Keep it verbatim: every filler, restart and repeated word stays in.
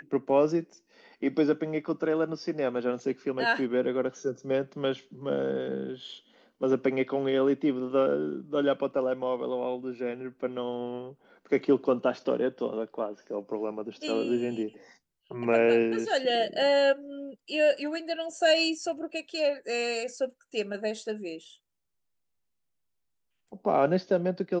de propósito, e depois apanhei com o trailer no cinema. Já não sei que filme é que fui ver agora recentemente, mas, mas, mas apanhei com ele e tive de, de olhar para o telemóvel ou algo do género, para não... porque aquilo conta a história toda, quase, que é o problema dos trailers e... hoje em dia. Mas, mas olha, hum, eu, eu ainda não sei sobre o que é que é, é sobre que tema desta vez. Opa, honestamente, o que,